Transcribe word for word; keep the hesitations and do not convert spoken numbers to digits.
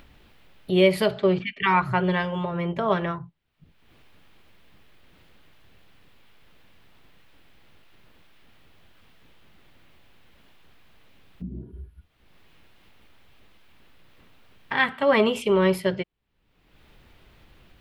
¿Y de eso estuviste trabajando en algún momento o no? Ah, está buenísimo eso.